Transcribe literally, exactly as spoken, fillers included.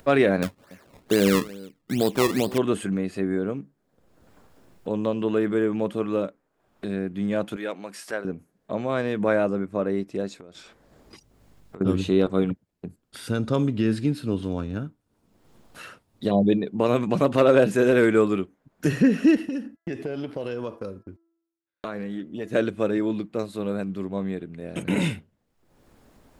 var yani. Ee, motor motor da sürmeyi seviyorum. Ondan dolayı böyle bir motorla e, dünya turu yapmak isterdim. Ama hani bayağı da bir paraya ihtiyaç var. Böyle bir Tabii. şey yapayım. Sen tam bir gezginsin o zaman ya. Yani beni, bana bana para verseler öyle olurum. Yeterli paraya bakardı. Aynen, yeterli parayı bulduktan sonra ben durmam yerimde yani.